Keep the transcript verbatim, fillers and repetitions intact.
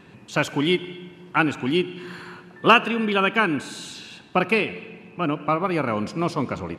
s'ha escollit, han escollit l'Àtrium Viladecans. Per què? Bé, per diverses raons, no són casualitats.